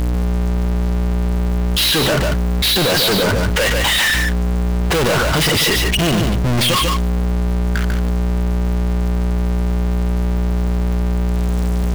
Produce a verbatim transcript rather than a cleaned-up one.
是的，是的，是的，对，对的，而且谢谢，嗯，你说。